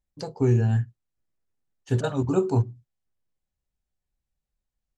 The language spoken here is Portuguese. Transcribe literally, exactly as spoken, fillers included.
muita coisa, né? Você tá no grupo?